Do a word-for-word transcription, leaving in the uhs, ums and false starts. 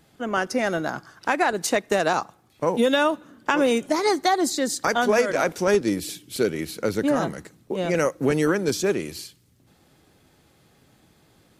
In Montana now. I got to check that out. Oh. You know? I well, mean, that is that is just I played I played these cities as a yeah. comic. Yeah. You know, when you're in the cities,